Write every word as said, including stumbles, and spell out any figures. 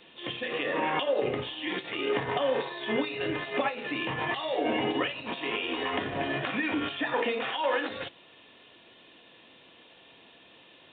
Chicken, oh, juicy, oh, sweet and spicy, oh, rangy. New Chowking Orange